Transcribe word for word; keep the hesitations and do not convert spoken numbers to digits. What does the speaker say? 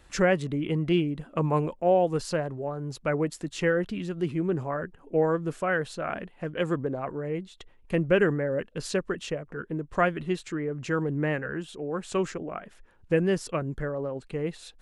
Tragedy, indeed, among all the sad ones by which the charities of the human heart or of the fireside have ever been outraged, can better merit a separate chapter in the private history of German manners or social life than this unparalleled case.